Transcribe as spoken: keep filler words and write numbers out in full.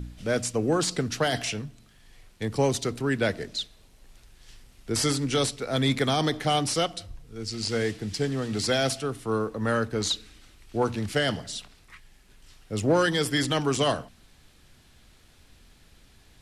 That's the worst contraction in close to three decades. This isn't just an economic concept. This is a continuing disaster for America's working families. As worrying as these numbers are,